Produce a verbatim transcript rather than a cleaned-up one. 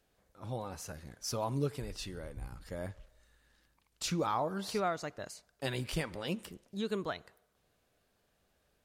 Hold on a second. So I'm looking at you right now, okay? Two hours? Two hours like this. And you can't blink? You can blink.